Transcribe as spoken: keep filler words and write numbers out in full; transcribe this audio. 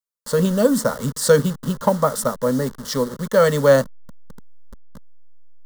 So he knows that. He, so he, he combats that by making sure that if we go anywhere